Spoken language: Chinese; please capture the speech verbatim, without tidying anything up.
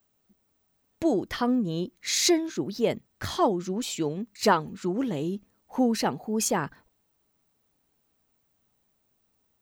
步汤泥，身如燕，靠如熊，掌如雷，忽上忽下。